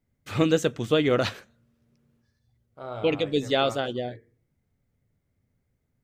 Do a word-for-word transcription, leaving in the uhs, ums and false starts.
donde se puso a llorar. Porque Ay, pues qué ya, o sea, ya, fuerte.